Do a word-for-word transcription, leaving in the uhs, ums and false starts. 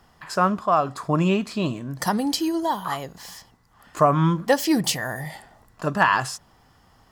Unplugged twenty eighteen. Coming to you live. From the future. The past.